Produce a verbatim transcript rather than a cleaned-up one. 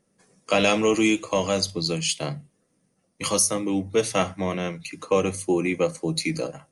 قلم را روی کاغذ گذاشتم. میخواستم به او بفهمانم که کار فوری و فوتی دارم.